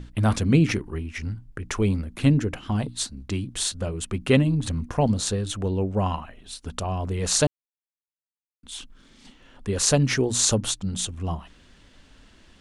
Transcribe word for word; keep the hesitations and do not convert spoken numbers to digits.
In that immediate region, between the kindred heights and deeps, those beginnings and promises will arise that are the essentials, the essential substance of life.